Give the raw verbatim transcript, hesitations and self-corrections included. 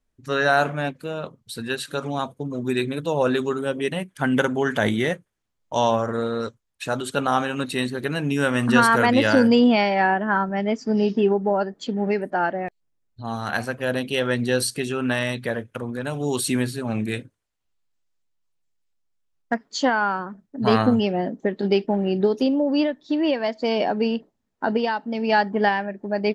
तो यार मैं एक सजेस्ट करूँ आपको मूवी देखने की, तो हॉलीवुड में अभी ना एक थंडरबोल्ट आई है। और शायद उसका नाम इन्होंने चेंज करके ना न्यू एवेंजर्स हाँ कर मैंने दिया है। सुनी है यार, हाँ मैंने सुनी थी, वो बहुत अच्छी मूवी बता रहे हैं। हाँ, ऐसा कह रहे हैं कि एवेंजर्स के जो नए कैरेक्टर होंगे ना वो उसी में से होंगे। अच्छा, हाँ। देखूंगी मैं फिर तो, देखूंगी। दो तीन मूवी रखी हुई है वैसे अभी। अभी आपने भी याद दिलाया मेरे को, मैं